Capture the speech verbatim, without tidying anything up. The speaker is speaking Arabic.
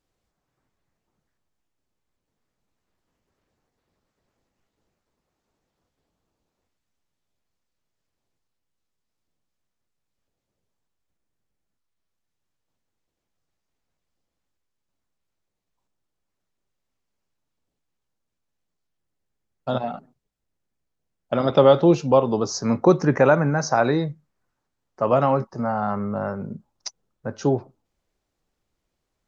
انا انا ما تابعتوش برضه، بس من كتر كلام الناس عليه. طب انا قلت ما ما, ما تشوف.